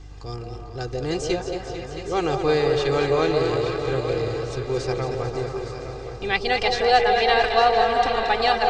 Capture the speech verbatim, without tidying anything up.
con la tenencia. Y bueno, después llegó el gol y creo que se pudo cerrar un partido. Me imagino que ayuda también haber jugado con muchos compañeros de